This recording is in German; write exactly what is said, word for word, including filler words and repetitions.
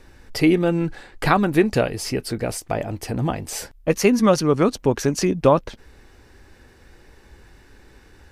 Themen. Carmen Winter ist hier zu Gast bei Antenne Mainz. Erzählen Sie mir was über Würzburg. Sind Sie dort